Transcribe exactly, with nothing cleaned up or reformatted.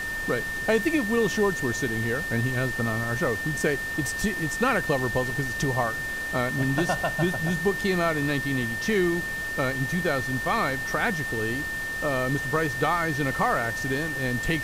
Right. I think if Will Shortz were sitting here, and he has been on our show, he'd say it's too, it's not a clever puzzle because it's too hard. Uh, I mean, this, this this book came out in nineteen eighty-two. Uh, in two thousand five, tragically, uh, Mister Price dies in a car accident and takes